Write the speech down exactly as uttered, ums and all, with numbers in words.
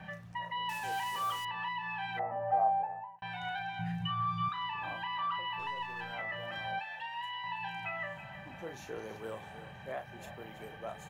I'm pretty sure they will. Kathy's pretty good about